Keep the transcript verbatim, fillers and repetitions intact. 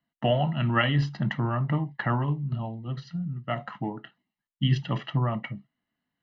Born and raised in Toronto, Carroll now lives in Warkworth, east of Toronto.